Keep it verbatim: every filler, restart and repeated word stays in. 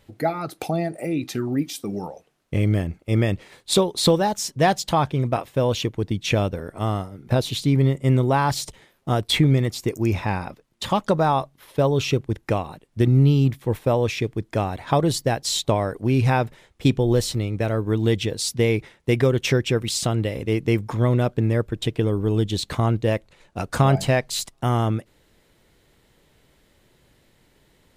God's plan A to reach the world. Amen. Amen. So so that's that's talking about fellowship with each other. Uh, Pastor Stephen, in the last uh, two minutes that we have, talk about fellowship with God, the need for fellowship with God. How does that start? We have people listening that are religious. They they go to church every Sunday. They, they've grown up in their particular religious context. Uh, context. Right. Um,